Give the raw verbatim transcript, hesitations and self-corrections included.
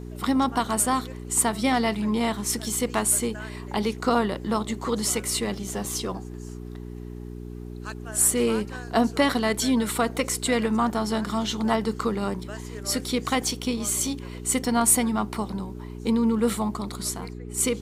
Vraiment par hasard, ça vient à la lumière, ce qui s'est passé à l'école lors du cours de sexualisation. C'est, un père l'a dit une fois textuellement dans un grand journal de Cologne. Ce qui est pratiqué ici, c'est un enseignement porno. Et nous nous levons contre ça. C'est